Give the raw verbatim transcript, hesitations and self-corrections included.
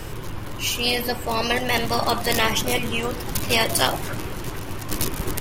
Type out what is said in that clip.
She is a former member of the National Youth Theatre.